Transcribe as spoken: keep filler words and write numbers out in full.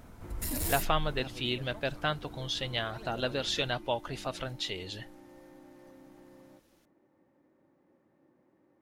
La fama del film è pertanto consegnata alla versione apocrifa francese.